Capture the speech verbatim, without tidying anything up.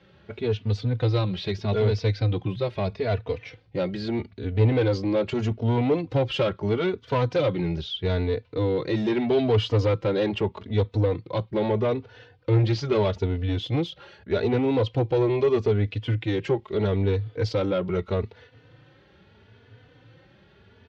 yarışmasını kazanmış seksen altı evet. ve seksen dokuzda Fatih Erkoç. Yani bizim benim en azından çocukluğumun pop şarkıları Fatih abinindir. Yani o Ellerim Bomboş'ta zaten en çok yapılan atlamadan öncesi de var tabii biliyorsunuz. Ya inanılmaz pop alanında da tabii ki Türkiye'ye çok önemli eserler bırakan